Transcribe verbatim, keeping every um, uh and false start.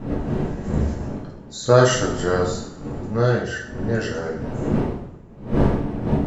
саша джаз знаешь мне жаль